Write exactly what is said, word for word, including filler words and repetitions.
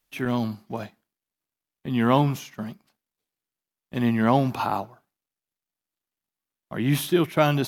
your own way, in your own strength, and in your own power? Are you still trying to